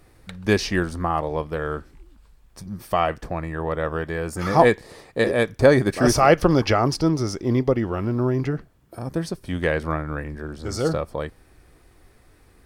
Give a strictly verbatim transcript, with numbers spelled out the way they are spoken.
this year's model of their five twenty or whatever it is. And How, it, it, it, it tell you the truth. Aside from the Johnstons, is anybody running a Ranger? Uh, there's a few guys running Rangers and stuff like